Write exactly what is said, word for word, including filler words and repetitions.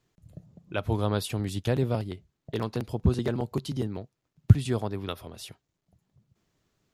La programmation musicale est variée et l'antenne propose également quotidiennement plusieurs rendez-vous d'information.